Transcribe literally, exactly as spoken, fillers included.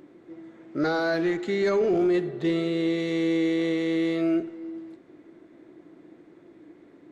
مالك يوم الدين.